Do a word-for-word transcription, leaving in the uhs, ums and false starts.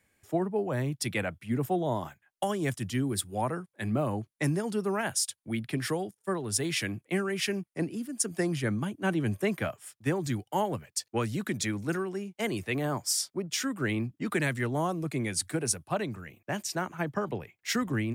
Affordable way to get a beautiful lawn. All you have to do is water and mow, and they'll do the rest. Weed control, fertilization, aeration, and even some things you might not even think of. They'll do all of it, while you can do literally anything else. With TruGreen, you can have your lawn looking as good as a putting green. That's not hyperbole. TruGreen